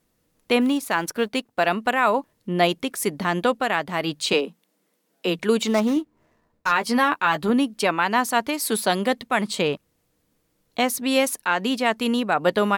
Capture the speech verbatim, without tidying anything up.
તેમની સાંસ્કૃતિક પરંપરાઓ નૈતિક સિદ્ધાંતો પર આધારિત છે. એટલું જ નહીં, આજના આધુનિક જમાના સાથે સુસંગત પણ છે. એસબીએસ આદિજાતિની બાબતોમાં